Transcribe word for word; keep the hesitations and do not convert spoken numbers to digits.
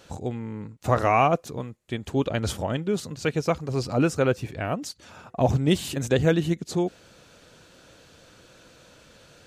um Verrat und den Tod eines Freundes und solche Sachen. Das ist alles relativ ernst. Auch nicht ins Lächerliche gezogen.